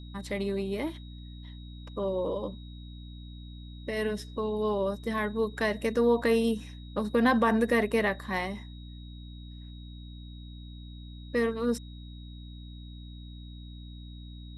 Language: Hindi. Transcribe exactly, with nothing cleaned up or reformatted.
चढ़ी हुई है। तो फिर उसको वो झाड़ फूक करके तो वो कहीं उसको ना बंद करके रखा है। फिर वो